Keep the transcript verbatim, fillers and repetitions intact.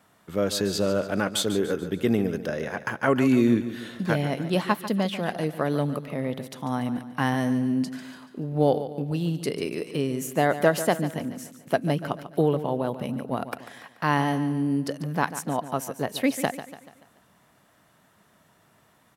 versus uh, an absolute at the beginning of the day? How do you... How yeah, you have to measure it over a longer period of time. And what we do is there, there are seven things that make up all of our well-being at work. And that's not us. Let's reset.